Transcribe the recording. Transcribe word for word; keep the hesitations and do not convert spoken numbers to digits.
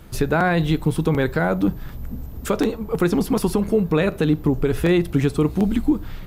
Cidade, consulta ao mercado. De fato, oferecemos uma solução completa ali para o prefeito, para o gestor público,